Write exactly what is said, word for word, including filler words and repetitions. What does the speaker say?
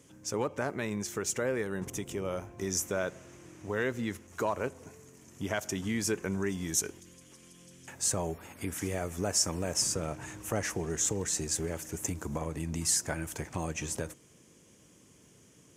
So what that means for Australia in particular is that wherever you've got it, you have to use it and reuse it. So if we have less and less uh, freshwater sources, we have to think about in these kind of technologies that